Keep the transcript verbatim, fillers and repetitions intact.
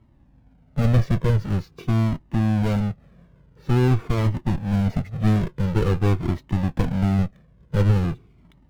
Number sequence is T two one zero five eight nine six zero and date of birth is twenty-third May nineteen